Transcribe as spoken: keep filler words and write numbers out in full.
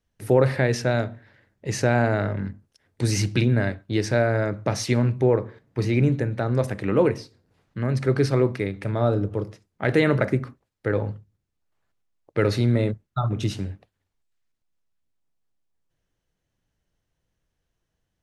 forja esa, esa mm, pues, disciplina y esa pasión por pues, seguir intentando hasta que lo logres, ¿no? Entonces, creo que es algo que, que amaba del deporte. Ahorita ya no practico, pero, pero sí me gustaba muchísimo.